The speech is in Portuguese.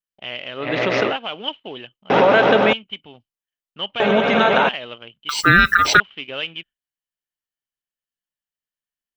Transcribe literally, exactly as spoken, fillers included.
É, ela é... deixou você levar uma folha. Agora também, tipo, não pergunte nada a ela, velho. Que se figa, ela